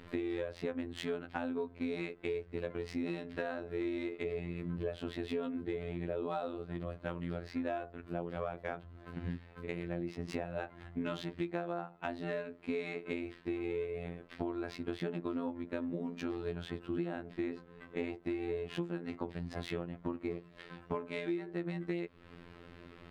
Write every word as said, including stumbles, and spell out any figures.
te hacía mención algo que este, la presidenta de eh, la Asociación de Graduados de nuestra universidad, Laura Vaca, eh, la licenciada, nos explicaba ayer que este, por la situación económica muchos de los estudiantes este, sufren descompensaciones. ¿Por qué? Porque evidentemente